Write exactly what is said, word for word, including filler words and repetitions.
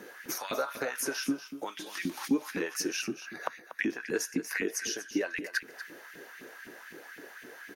Vorderpfälzischen und dem Kurpfälzischen bildet es die pfälzische Dialektik.